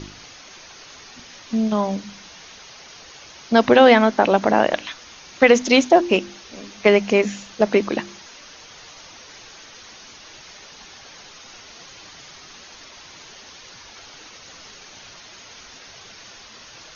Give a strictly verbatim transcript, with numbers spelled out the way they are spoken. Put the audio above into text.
No, no, pero voy a anotarla para verla. ¿Pero es triste o qué? ¿Qué ¿De qué es la película?